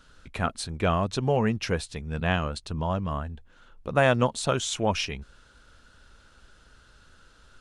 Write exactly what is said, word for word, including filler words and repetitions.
Cuts and guards are more interesting than ours to my mind, but they are not so swashing.